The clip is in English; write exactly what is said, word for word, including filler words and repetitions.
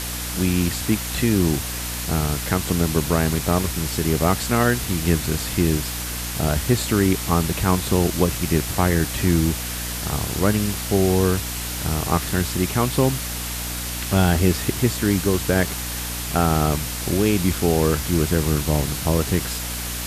we speak to uh, Councilmember Brian McDonald from the City of Oxnard. He gives us his uh, history on the council, what he did prior to uh, running for uh, Oxnard City Council. Uh, his history goes back uh, way before he was ever involved in politics.